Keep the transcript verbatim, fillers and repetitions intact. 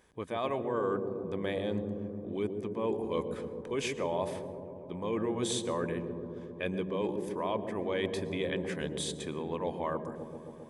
Without a word, the man with the boat hook pushed off, the motor was started, and the boat throbbed her way to the entrance to the little harbor.